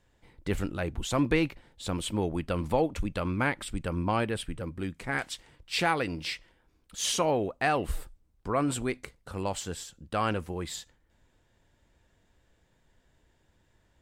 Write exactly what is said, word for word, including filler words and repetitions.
Different labels, some big, some small. We've done Volt, we've done Max, we've done Midas, we've done Blue Cat, Challenge, Soul, Elf, Brunswick, Colossus, Dynavoice,